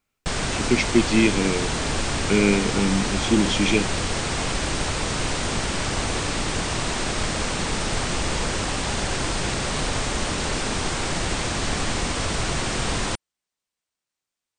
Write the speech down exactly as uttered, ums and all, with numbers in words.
ce que je peux dire euh, euh, euh, sur le sujet.